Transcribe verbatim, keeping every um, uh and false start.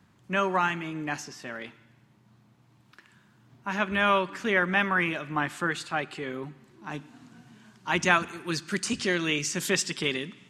No rhyming necessary. I have no clear memory of my first haiku. I, I doubt it was particularly sophisticated.